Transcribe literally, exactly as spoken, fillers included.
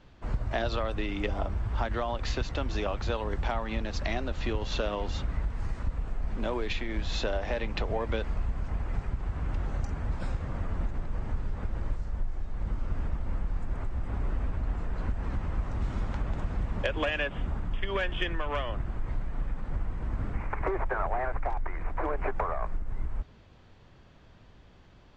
as are the uh, hydraulic systems, the auxiliary power units, and the fuel cells. No issues uh, heading to orbit. Atlantis, two-engine Marone. Houston, Atlantis copies, two-engine Marone.